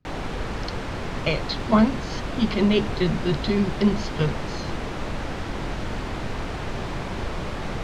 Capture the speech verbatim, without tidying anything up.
At once he connected the two incidents.